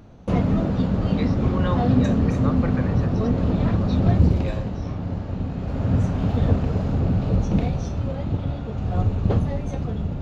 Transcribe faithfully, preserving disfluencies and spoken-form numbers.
Es una unidad que no pertenece al sistema internacional de unidades.